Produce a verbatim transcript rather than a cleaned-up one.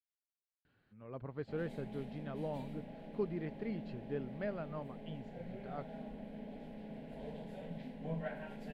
La professoressa Georgina Long, co-direttrice del Melanoma Institute.